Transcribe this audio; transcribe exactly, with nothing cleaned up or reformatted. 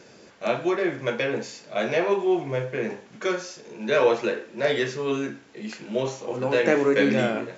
I go there with my parents. I never go with my friend because that was like nine years old is most of the time with family